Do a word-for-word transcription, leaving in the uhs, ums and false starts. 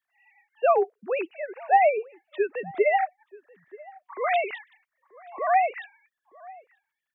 So we can say to the dead, grace, grace.